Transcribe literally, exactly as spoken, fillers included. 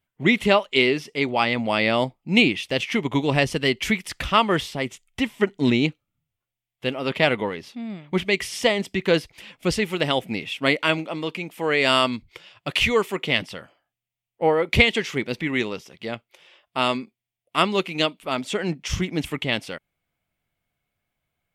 Retail is a Y M Y L niche. That's true, but Google has said that it treats commerce sites differently than other categories, hmm. which makes sense because, for say, for the health niche, right? I'm I'm looking for a um a cure for cancer or a cancer treatment. Let's be realistic, yeah. Um, I'm looking up um, certain treatments for cancer.